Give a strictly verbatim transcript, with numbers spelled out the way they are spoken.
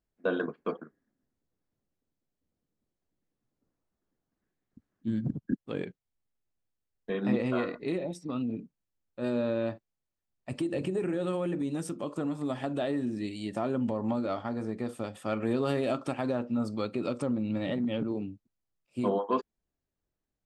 ده اللي مفتوح له. مم. طيب، فاهمني؟ هي ف... هي ايه اصلا؟ آه اكيد اكيد الرياضه هو اللي بيناسب اكتر. مثلا لو حد عايز يتعلم برمجه او حاجه زي كده، ف- فالرياضه هي اكتر حاجه هتناسبه، اكيد اكتر من من علم علوم. اكيد. هو بص،